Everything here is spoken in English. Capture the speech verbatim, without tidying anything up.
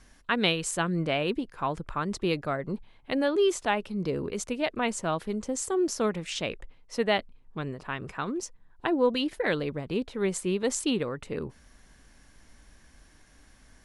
I may someday be called upon to be a garden, and the least I can do is to get myself into some sort of shape, so that, when the time comes, I will be fairly ready to receive a seed or two.